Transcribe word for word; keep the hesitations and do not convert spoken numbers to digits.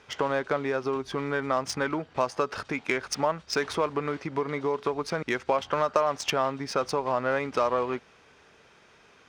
Պաշտոնական լիազորություններն անցնելու, փաստաթղթի կեղծման, սեքսուալ բնույթի բռնի գործողության և պաշտոնատար անձ չհանդիսացող հանրային ծառայողի